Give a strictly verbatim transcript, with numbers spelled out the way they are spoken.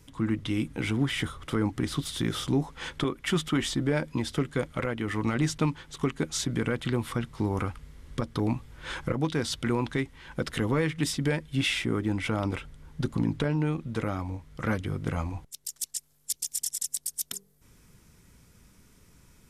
людей, живущих в твоем присутствии вслух, то чувствуешь себя не столько радиожурналистом, сколько собирателем фольклора. Потом, работая с пленкой, открываешь для себя еще один жанр – документальную драму, радиодраму.